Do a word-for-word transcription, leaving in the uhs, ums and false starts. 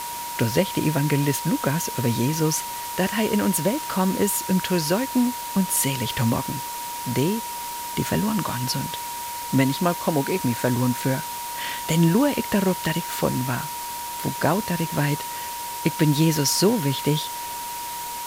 Da sagt der Evangelist Lukas über Jesus, dass er in uns Welt kommen ist, um zu säugen und selig zu machen. Die, die verloren gegangen sind. Manchmal komm auch ich mich verloren für. Denn lur ich darauf, dass ich gefunden war. Wo gaut, dass ich weit, ich bin Jesus so wichtig,